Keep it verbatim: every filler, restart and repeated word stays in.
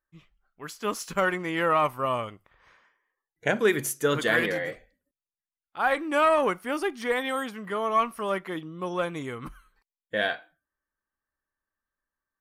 We're still starting the year off wrong. Can't believe it's still but January. I know! It feels like January's been going on for like a millennium. Yeah.